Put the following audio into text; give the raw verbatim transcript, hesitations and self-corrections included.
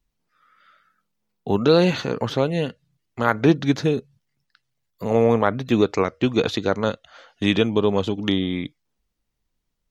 Udah ya, masalahnya Madrid gitu. Ngomongin Madrid juga telat juga sih karena Zidane baru masuk di